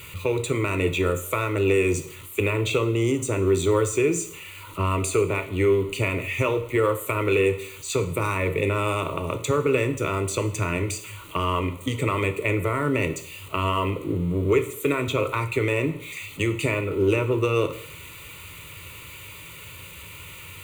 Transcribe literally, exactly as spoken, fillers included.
how to manage your family's financial needs and resources um, so that you can help your family survive in a, a turbulent and sometimes um, economic environment. Um, with financial acumen, you can level the